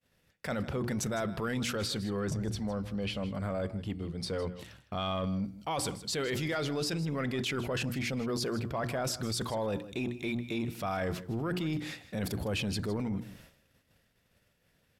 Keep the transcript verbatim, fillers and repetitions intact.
kind of poke into that brain trust of yours and get some more information on, on how I can keep moving. So um, awesome. So if you guys are listening, you want to get your question featured on the Real Estate Rookie podcast, give us a call at eight eight eight five rookie. And if the question is a good one,